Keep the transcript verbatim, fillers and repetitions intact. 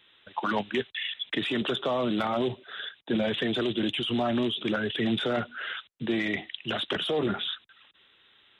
de Colombia, que siempre ha estado del lado de la defensa de los derechos humanos, de la defensa de las personas.